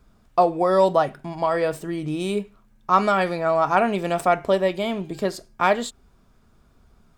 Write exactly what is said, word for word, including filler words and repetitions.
a world like Mario three D, I'm not even gonna lie, I don't even know if I'd play that game because I just